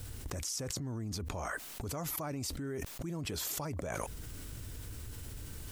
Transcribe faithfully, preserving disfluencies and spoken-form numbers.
that sets Marines apart. With our fighting spirit, we don't just fight battle.